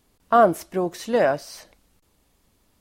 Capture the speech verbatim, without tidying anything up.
Anspråkslös.